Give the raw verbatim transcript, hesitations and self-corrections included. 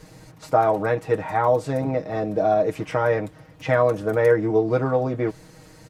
style rented housing, and uh, if you try and challenge the mayor, you will literally be